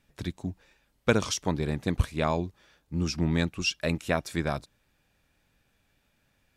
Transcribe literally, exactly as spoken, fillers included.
para responder em tempo real nos momentos em que a atividade